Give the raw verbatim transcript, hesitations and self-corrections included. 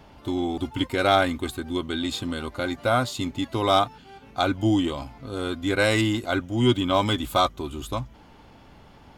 tu duplicherai in queste due bellissime località, si intitola Al Buio, eh, direi Al Buio di nome di fatto, giusto?